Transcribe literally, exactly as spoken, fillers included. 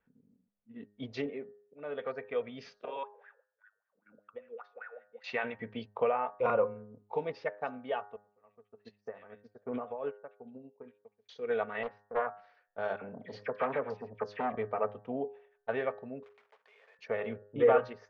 i geni- una delle cose che ho visto, avendo una sorella dieci anni più piccola, Chiaro. mh, come sia cambiato no, questo sistema. Nel senso che una volta comunque il professore e la maestra, ehm, rispetto anche a questa situazione che hai parlato tu, aveva comunque un potere, cioè riusciva a Vero. gestire